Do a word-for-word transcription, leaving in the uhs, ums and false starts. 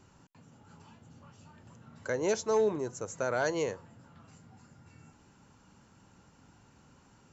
конечно умница старание